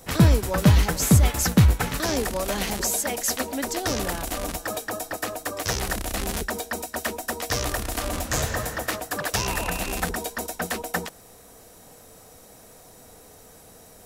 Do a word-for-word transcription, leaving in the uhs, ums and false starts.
I wanna have sex. I wanna have sex with Madonna.